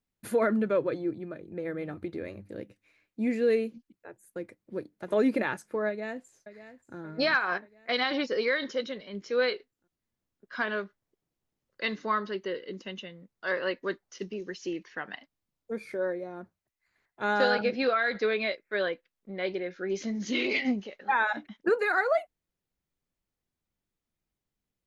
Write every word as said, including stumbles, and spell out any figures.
informed about what you you might may or may not be doing. I feel like usually that's like what that's all you can ask for, I guess. I guess. Um, Yeah. And as you said, your intention into it kind of informs like the intention or like what to be received from it. for sure, yeah. So like if Um, you are doing it for like negative reasons, you're gonna get yeah. like No, there are like